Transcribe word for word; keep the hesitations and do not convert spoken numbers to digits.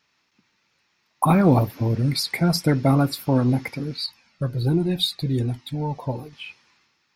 Iowa voters cast their ballots for electors, representatives to the Electoral College.